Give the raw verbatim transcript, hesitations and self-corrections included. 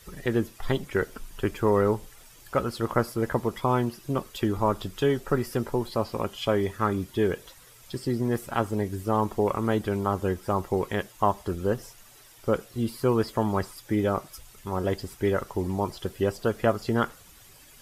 It is paint drip tutorial. Got this requested a couple of times, not too hard to do, pretty simple, so I thought I'd show you how you do it. Just using this as an example, I may do another example after this, but you saw this from my speed art, my latest speed art called Monster Fiesta, if you haven't seen that.